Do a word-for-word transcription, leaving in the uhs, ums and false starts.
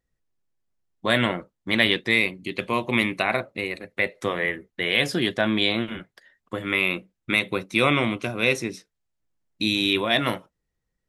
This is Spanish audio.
Bueno, mira, yo te, yo te puedo comentar eh, respecto de, de eso. Yo también, pues me, me cuestiono muchas veces. Y bueno.